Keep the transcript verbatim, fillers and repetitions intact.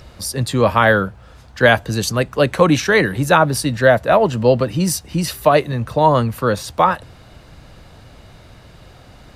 into a higher draft position. Like like Cody Schrader, he's obviously draft eligible, but he's he's fighting and clawing for a spot